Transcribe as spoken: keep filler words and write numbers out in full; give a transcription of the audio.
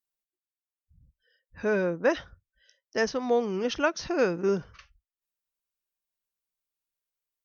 Høve. Det er så mange slags høve.